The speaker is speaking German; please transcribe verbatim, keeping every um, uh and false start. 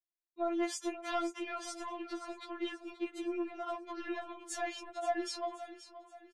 Man lässt den Geist die Ausdauer des Naturleben, die Bedingungen auf und Zeichen alles